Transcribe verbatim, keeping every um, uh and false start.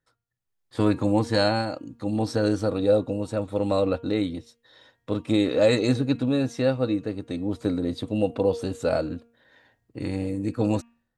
sobre cómo se ha, cómo se ha desarrollado, cómo se han formado las leyes. Porque eh, eso que tú me decías ahorita, que te gusta el derecho como procesal, eh, de cómo